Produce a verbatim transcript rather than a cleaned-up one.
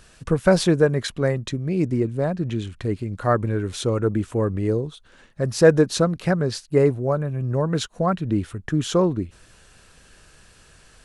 The professor then explained to me the advantages of taking carbonate of soda before meals and said that some chemists gave one an enormous quantity for two soldi.